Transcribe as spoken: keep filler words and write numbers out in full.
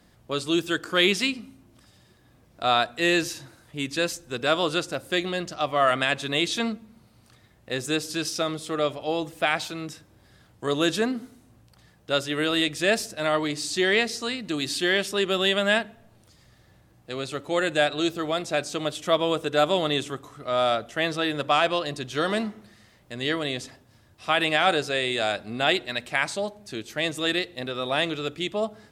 Was Luther crazy? Uh, is he just, the devil just a figment of our imagination? Is this just some sort of old-fashioned religion? Does he really exist? And are we seriously, do we seriously believe in that? It was recorded that Luther once had so much trouble with the devil when he was rec- uh, translating the Bible into German in the year when he was hiding out as a uh, knight in a castle to translate it into the language of the people,